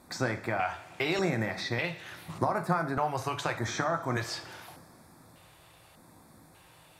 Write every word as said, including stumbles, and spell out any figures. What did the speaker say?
Looks like uh, alien-ish, eh? A lot of times it almost looks like a shark when it's